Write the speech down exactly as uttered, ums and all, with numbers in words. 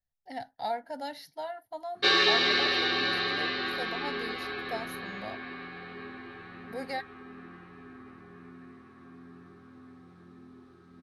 Eee, arkadaşlar falan arkadaşlık ilişkilerimiz de daha değişikti aslında. Böyle ger